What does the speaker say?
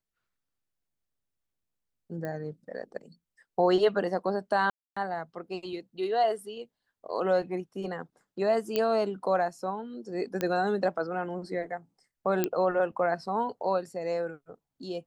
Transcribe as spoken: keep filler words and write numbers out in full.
Dale, espérate ahí. Oye, pero esa cosa está mala, porque yo, yo iba a decir, o lo de Cristina, yo iba a decir o el corazón, te, te estoy contando mientras pasa un anuncio acá, o, el, o lo del corazón o el cerebro. Y es